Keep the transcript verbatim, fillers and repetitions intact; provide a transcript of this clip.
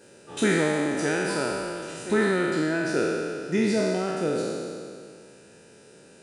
Please answer. Please answer. These are matters